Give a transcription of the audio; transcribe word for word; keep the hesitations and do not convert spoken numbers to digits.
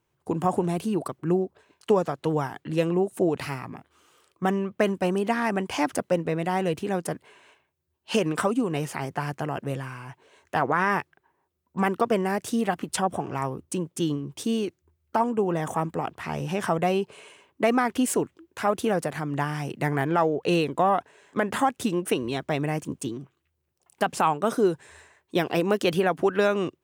คุณพ่อคุณแม่ที่อยู่กับลูกตัวต่อตัวเลี้ยงลูกฟูลไทม์อ่ะมันเป็นไปไม่ได้มันแทบจะเป็นไปไม่ได้เลยที่เราจะเห็นเขาอยู่ในสายตาตลอดเวลาแต่ว่ามันก็เป็นหน้าที่รับผิดชอบของเราจริงๆที่ต้องดูแลความปลอดภัยให้เขาได้ได้มากที่สุดเท่าที่เราจะทำได้ดังนั้นเราเองก็มันทอดทิ้งสิ่งนี้ไปไม่ได้จริงๆกับสองก็คืออย่างไอ้เมื่อกี้ที่เราพูดเรื่อง